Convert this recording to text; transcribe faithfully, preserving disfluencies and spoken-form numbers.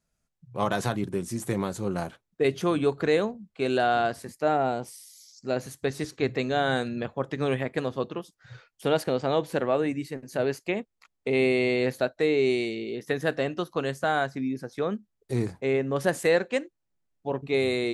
Ahora salir del sistema solar. De hecho, yo creo que las, estas, las especies que tengan mejor tecnología que nosotros son las que nos han observado y dicen, ¿sabes qué? Eh, estate, esténse atentos con esta civilización, Eh, eh, no se acerquen porque